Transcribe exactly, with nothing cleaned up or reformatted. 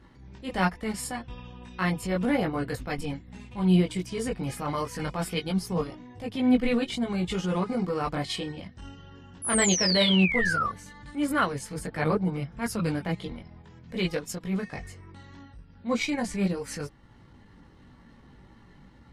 Итак, Тесса. Антия Брея, мой господин. У нее чуть язык не сломался на последнем слове. Таким непривычным и чужеродным было обращение. Она никогда им не пользовалась. Не зналась с высокородными, особенно такими. Придется привыкать. Мужчина сверился с